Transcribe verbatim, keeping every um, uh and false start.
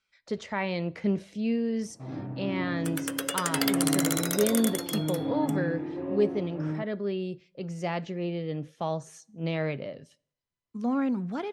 to try and confuse and, uh, you know, sort of win the people over with an incredibly exaggerated and false narrative. Lauren, what